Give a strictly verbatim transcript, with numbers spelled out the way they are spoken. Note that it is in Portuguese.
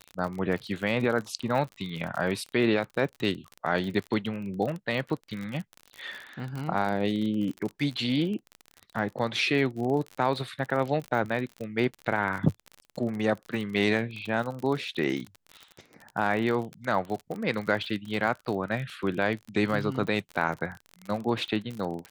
da mulher que vende, ela disse que não tinha. Aí eu esperei até ter. Aí depois de um bom tempo tinha. Uhum. Aí eu pedi, aí quando chegou, tal, eu fui naquela vontade, né, de comer pra comer a primeira, já não gostei. Aí eu, não, vou comer, não gastei dinheiro à toa, né? Fui lá e dei mais outra Uhum. dentada. Não gostei de novo.